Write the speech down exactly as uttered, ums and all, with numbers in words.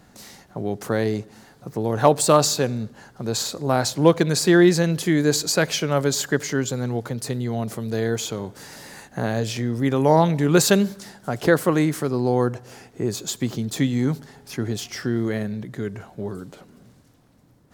And we'll pray that the Lord helps us in this last look in the series into this section of His Scriptures, and then we'll continue on from there. So uh, as you read along, do listen uh, carefully, for the Lord is speaking to you through His true and good word.